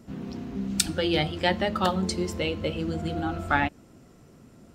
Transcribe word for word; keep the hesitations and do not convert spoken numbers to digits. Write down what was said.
But yeah, he got that call on Tuesday that he was leaving on a Friday.